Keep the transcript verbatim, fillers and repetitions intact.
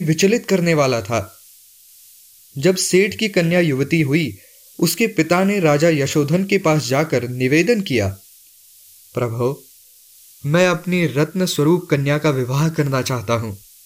विचलित करने वाला था। जब सेठ की कन्या युवती हुई, उसके पिता ने राजा यशोधन के पास जाकर निवेदन किया, प्रभु, मैं अपनी रत्न स्वरूप कन्या का विवाह करना चाहता हूं।